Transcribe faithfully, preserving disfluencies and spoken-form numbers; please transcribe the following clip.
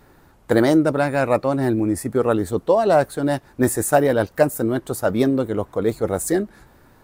Tremenda plaga de ratones, el municipio realizó todas las acciones necesarias al alcance nuestro, sabiendo que los colegios recién